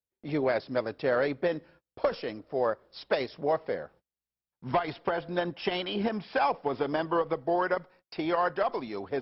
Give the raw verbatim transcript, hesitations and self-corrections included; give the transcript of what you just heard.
U S military been pushing for space warfare. Vice President Cheney himself was a member of the board of T R W, his